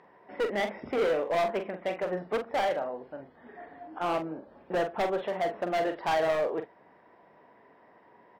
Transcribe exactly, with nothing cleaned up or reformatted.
sit next to you. All he can think of is book titles. And um, the publisher had some other title, which